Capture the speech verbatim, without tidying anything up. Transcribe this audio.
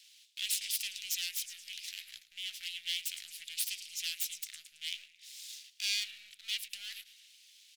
essay-sterilisatie, dat wil ik graag ook meer van je weten over de sterilisatie in het algemeen. Um, maar even door.